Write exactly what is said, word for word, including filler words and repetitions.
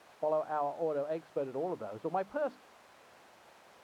follow our auto expert at all of those, or my pers